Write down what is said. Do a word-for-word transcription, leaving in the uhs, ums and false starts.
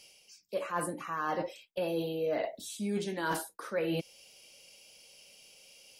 It hasn't had a huge enough craze